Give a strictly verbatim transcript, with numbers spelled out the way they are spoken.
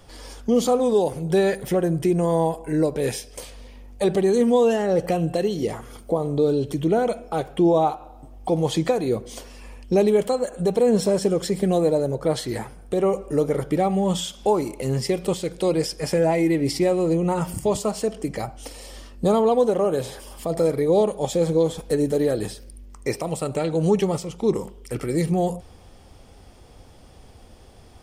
Un saludo de Florentino López. El periodismo de alcantarilla, cuando el titular actúa como sicario. La libertad de prensa es el oxígeno de la democracia, pero lo que respiramos hoy en ciertos sectores es el aire viciado de una fosa séptica. Ya no hablamos de errores, falta de rigor o sesgos editoriales. Estamos ante algo mucho más oscuro, el periodismo